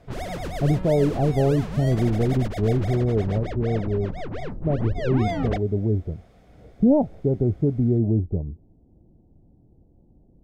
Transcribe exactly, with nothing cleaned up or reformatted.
I just always, I've always kind of related gray hair and white hair with not just age, but with a wisdom. Yes, that there should be a wisdom.